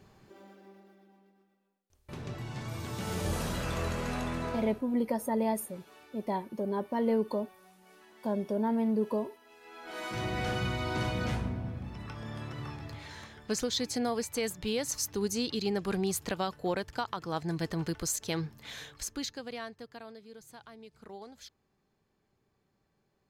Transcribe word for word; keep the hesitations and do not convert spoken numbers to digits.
Errepublika zalea zen eta Donapaleuko kantonamenduko. Вы слушаете новости эс би эс, в студии Ирина Бурмистрова. Коротко о главном в этом выпуске. Вспышка варианта коронавируса омикрон в